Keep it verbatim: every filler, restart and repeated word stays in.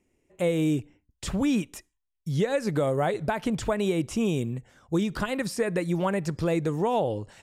a tweet years ago, right? Back in twenty eighteen, where you kind of said that you wanted to play the role.